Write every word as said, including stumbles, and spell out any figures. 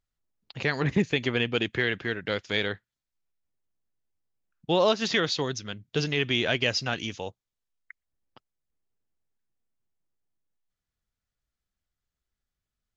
I can't really think of anybody peer to peer to Darth Vader. Well, let's just hear a swordsman. Doesn't need to be, I guess, not evil.